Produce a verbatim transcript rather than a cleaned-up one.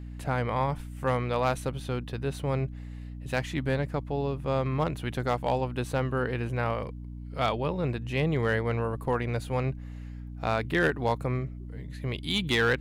time off from the last episode to this one. It's actually been a couple of uh, months. We took off all of December. It is now uh, well into January when we're recording this one. Uh, Garrett, welcome. Excuse me, E. Garrett